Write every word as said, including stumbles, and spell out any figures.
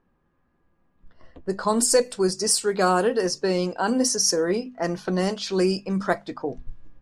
The concept was disregarded as being unnecessary and financially impractical.